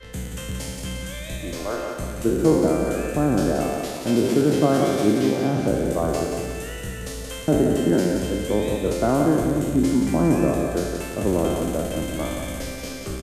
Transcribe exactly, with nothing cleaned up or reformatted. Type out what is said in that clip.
The co-founder, FireNow, and the certified digital asset advisor has experience as both the founder and chief compliance officer of a large investment firm.